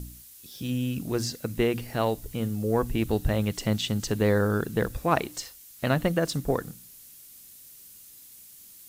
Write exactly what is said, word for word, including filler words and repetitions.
he was a big help in more people paying attention to their their plight. And I think that's important.